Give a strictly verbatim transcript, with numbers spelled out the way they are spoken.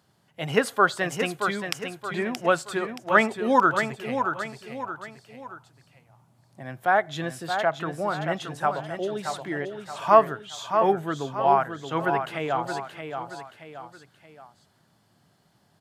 And his first instinct, his first to, instinct to do was to bring order to the chaos. And in fact, Genesis chapter one mentions how the Holy Spirit hovers over the waters, over the chaos.